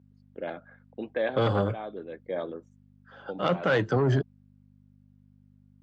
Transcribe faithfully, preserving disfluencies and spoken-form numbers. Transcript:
pra, com terra uhum. quebrada daquelas. Ah, tá, então...